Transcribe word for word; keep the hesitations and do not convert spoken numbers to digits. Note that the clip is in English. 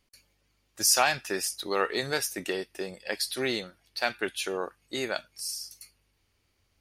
The scientists were investigating extreme temperature events.